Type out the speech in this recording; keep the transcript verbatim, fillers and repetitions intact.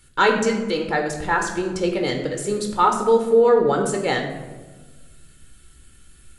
I did think I was past being taken in, but it seems possible for once again.